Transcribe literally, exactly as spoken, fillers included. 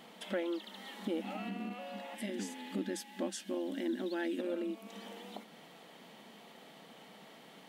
spring it as good as possible and away early.